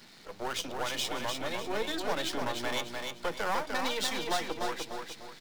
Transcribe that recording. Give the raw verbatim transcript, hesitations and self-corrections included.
Abortion is one issue among many. Well, it is one issue among many, but there aren't many issues like abortion